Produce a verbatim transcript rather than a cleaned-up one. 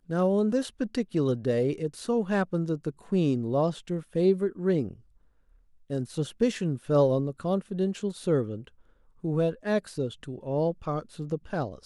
Now on this particular day it so happened that the queen lost her favourite ring, and suspicion fell on the confidential servant who had access to all parts of the palace.